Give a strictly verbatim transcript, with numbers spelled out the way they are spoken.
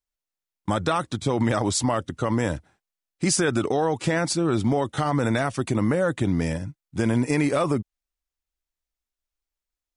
My doctor told me I was smart to come in. He said that oral cancer is more common in African American men than in any other